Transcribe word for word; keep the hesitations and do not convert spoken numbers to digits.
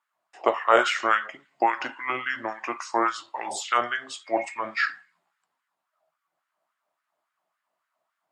The highest ranking, particularly noted for his outstanding sportsmanship.